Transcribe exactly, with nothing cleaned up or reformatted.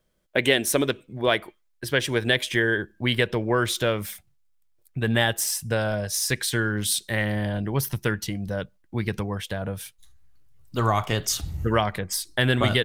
again, some of the, like, especially with next year, we get the worst of the Nets, the Sixers, and what's the third team that we get the worst out of? The Rockets. The Rockets. And then but, we get